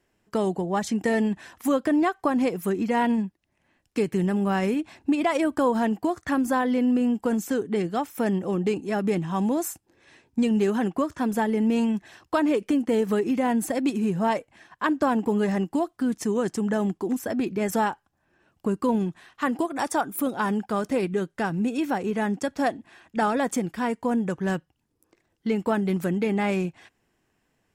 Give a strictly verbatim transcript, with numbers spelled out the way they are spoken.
Cầu của Washington vừa cân nhắc quan hệ với Iran. Kể từ năm ngoái, Mỹ đã yêu cầu Hàn Quốc tham gia liên minh quân sự để góp phần ổn định eo biển Hormuz. Nhưng nếu Hàn Quốc tham gia liên minh, quan hệ kinh tế với Iran sẽ bị hủy hoại, an toàn của người Hàn Quốc cư trú ở Trung Đông cũng sẽ bị đe dọa. Cuối cùng, Hàn Quốc đã chọn phương án có thể được cả Mỹ và Iran chấp thuận, đó là triển khai quân độc lập. Liên quan đến vấn đề này,